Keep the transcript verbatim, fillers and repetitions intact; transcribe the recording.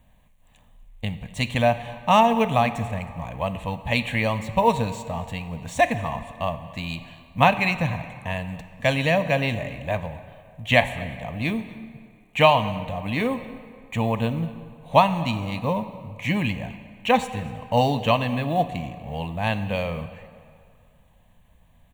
In particular, I would like to thank my wonderful Patreon supporters, starting with the second half of the Margherita Hack and Galileo Galilei level: Jeffrey W., John W., Jordan, Juan Diego, Julia, Justin, Old John in Milwaukee, Orlando,